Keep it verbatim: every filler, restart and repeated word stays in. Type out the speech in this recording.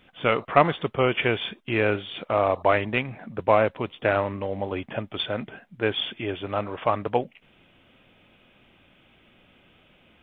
So promise to purchase is uh, binding. The buyer puts down normally ten percent. This is an unrefundable.